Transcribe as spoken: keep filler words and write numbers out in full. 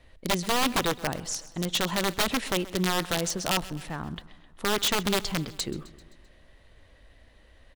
It is very good advice, and it shall have a better fate than your advice has often found, for it shall be attended to.